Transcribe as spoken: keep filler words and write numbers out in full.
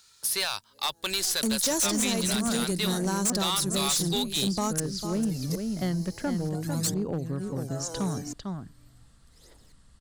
अपनी सदस्यता भेजना चाहते हो ਤਾਂ ਕਾਸ ਹੋਗੀ and the tremble will be over for this time.